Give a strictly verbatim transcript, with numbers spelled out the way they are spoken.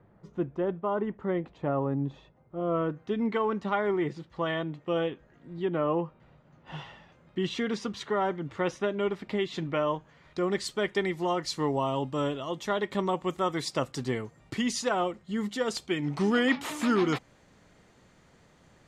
The dead body prank challenge. Uh, didn't go entirely as planned, but, you know. Be sure to subscribe and press that notification bell. Don't expect any vlogs for a while, but I'll try to come up with other stuff to do. Peace out, you've just been Grapefruit.